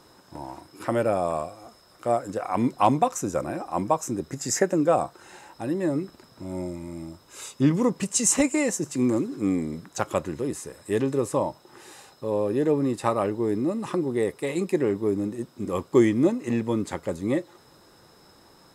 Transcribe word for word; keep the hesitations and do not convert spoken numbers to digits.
어, 카메라가 이제 암, 암박스잖아요. 암박스인데 빛이 세든가 아니면 어, 일부러 빛이 세게 해서 찍는 음, 작가들도 있어요. 예를 들어서 어, 여러분이 잘 알고 있는 한국에 꽤 인기를 얻고 있는, 얻고 있는 일본 작가 중에